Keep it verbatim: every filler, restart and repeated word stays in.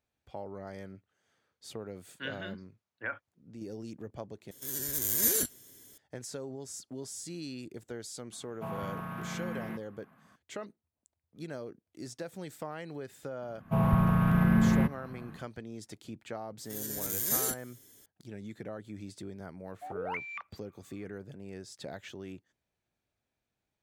Paul Ryan, sort of mm-hmm. um, yeah. the elite Republican. And so we'll we'll see if there's some sort of a showdown there. But Trump, you know, is definitely fine with uh, strong-arming companies to keep jobs in one at a time. You know, you could argue he's doing that more for political theater than he is to actually